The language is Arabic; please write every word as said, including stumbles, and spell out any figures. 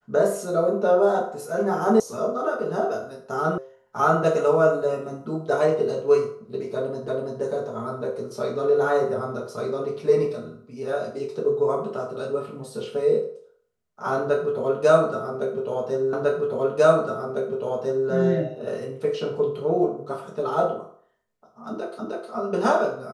بس لو انت بقى بتسألني عن الصيادلة، لا بالهبل. انت عن... عندك اللي هو المندوب دعاية الأدوية اللي بيكلم بيكلم الدكاترة، عندك الصيدلي العادي، عندك صيدلي كلينيكال بي- بيكتب الجرعات بتاعة الأدوية في المستشفيات، عندك بتوع الجودة، عندك بتوع ال... عندك بتوع الجودة، عندك بتوع امم. الانفكشن كنترول، مكافحة العدوى. عندك عندك بالهبل.